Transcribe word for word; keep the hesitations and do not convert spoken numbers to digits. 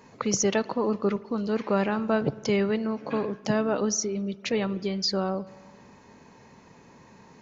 kwizera ko urwo rukundo rwaramba bitewe n'uko utaba uzi imico ya mugenzi wawe